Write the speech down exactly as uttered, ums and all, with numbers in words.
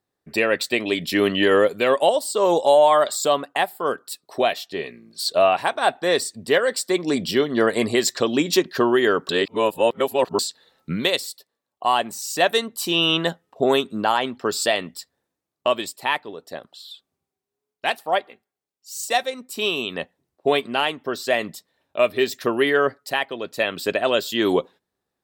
Derek Stingley Junior There also are some effort questions. Uh, how about this? Derek Stingley Junior in his collegiate career missed on seventeen point nine percent of his tackle attempts. That's frightening. seventeen point nine percent of his career tackle attempts at L S U